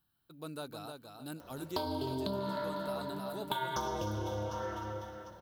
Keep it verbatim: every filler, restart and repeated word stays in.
ಬಂದಾಗ ನನ್ನ ಅಡುಗೆ